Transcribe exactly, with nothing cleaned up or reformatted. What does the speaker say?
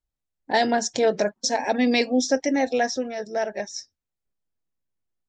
Además, ¿qué otra cosa? A mí me gusta tener las uñas largas.